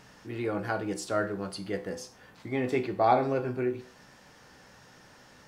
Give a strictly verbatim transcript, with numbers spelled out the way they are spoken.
video on how to get started once you get this. You're going to take your bottom lip and put it